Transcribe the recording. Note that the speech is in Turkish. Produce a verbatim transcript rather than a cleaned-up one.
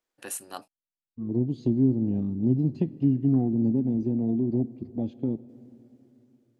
tepesinden. Rob'u seviyorum ya. Ned'in tek düzgün olduğu, Ned'e benzeyen olduğu Rob'dur. Başka